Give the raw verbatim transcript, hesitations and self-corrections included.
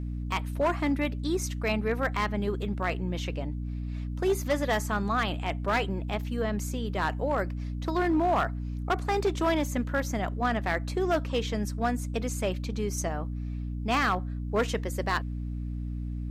at four hundred East Grand River Avenue in Brighton, Michigan. Please visit us online at brighton f u m c dot org to learn more, or plan to join us in person at one of our two locations once it is safe to do so. Now, worship is about